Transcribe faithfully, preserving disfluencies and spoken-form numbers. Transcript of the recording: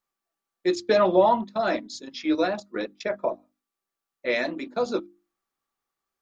It's been a long time since she last read Chekhov, and because of